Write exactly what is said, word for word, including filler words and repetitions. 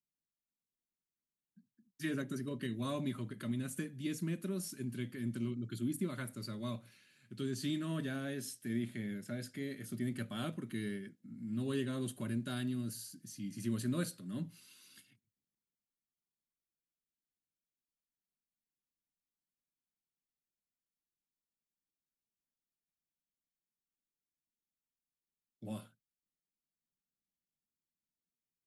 Sí, exacto, así como que, wow, mijo, que caminaste diez metros entre, entre lo, lo que subiste y bajaste, o sea, wow. Entonces, sí, no, ya este, dije, ¿sabes qué? Esto tiene que parar porque no voy a llegar a los cuarenta años si, si sigo haciendo esto, ¿no? Wow.